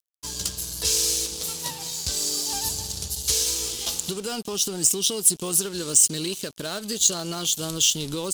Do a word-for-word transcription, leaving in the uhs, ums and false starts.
Dobar dan, poštovani slušalci, pozdravlja vas Miliha Pravdić, a naš današnji gost